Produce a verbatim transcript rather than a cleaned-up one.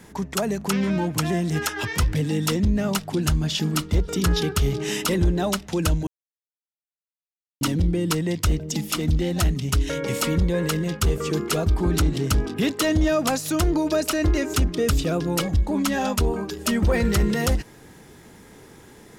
Kutwale kunyuma ubulele apopelele na ukula mashuwi teti ncheke elu na upula mu Nembelele teti fiendelani Ifindolele tefyo twakulile Hitenya wasungu basende fipe fyabo Kumyabo fiwelele